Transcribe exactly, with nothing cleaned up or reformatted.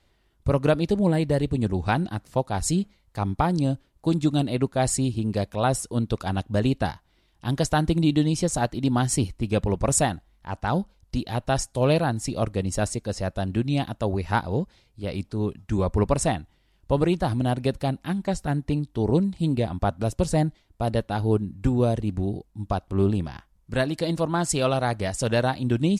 Program itu mulai dari penyuluhan, advokasi, kampanye, kunjungan edukasi hingga kelas untuk anak balita. Angka stunting di Indonesia saat ini masih tiga puluh persen atau di atas toleransi Organisasi Kesehatan Dunia atau W H O, yaitu dua puluh persen. Pemerintah menargetkan angka stunting turun hingga empat belas persen pada tahun dua ribu empat puluh lima. Beralih ke informasi olahraga, saudara, Indonesia